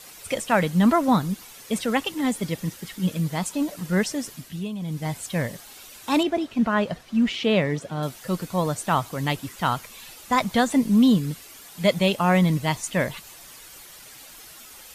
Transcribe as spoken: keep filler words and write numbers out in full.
Let's get started. Number one is to recognize the difference between investing versus being an investor. Anybody can buy a few shares of Coca-Cola stock or Nike stock. That doesn't mean that they are an investor.